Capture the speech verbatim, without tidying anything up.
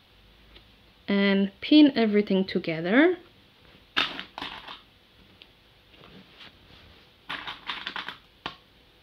and pin everything together.